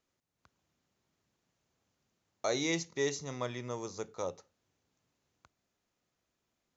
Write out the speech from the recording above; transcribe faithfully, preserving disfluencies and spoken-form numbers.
а есть песня малиновый закат